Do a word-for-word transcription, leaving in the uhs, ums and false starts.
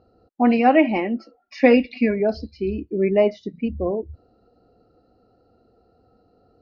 On the other hand, trait curiosity relates to people